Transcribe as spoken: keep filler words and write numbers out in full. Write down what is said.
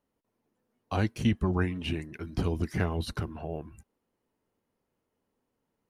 I keep arranging until the cows come home.